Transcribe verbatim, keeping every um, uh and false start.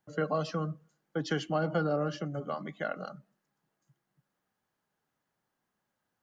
رفیقاشون به چشمای پدراشون نگاه میکردن.